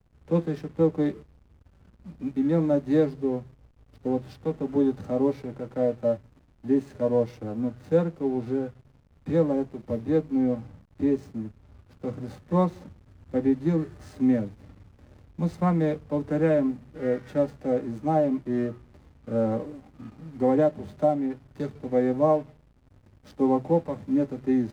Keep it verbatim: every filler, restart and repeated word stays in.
Кто-то еще только имел надежду, что вот что-то будет хорошее, какая-то весть хорошая. Но церковь уже пела эту победную песню, что Христос победил смерть. Мы с вами повторяем э, часто и знаем, и э, говорят устами тех, кто воевал, что в окопах нет атеистов.